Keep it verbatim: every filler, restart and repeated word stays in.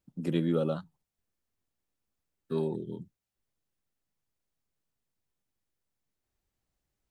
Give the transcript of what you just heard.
Gravy वाला। तो